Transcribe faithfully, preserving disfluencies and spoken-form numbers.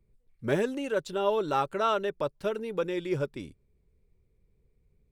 મહેલની રચનાઓ લાકડા અને પથ્થરની બનેલી હતી.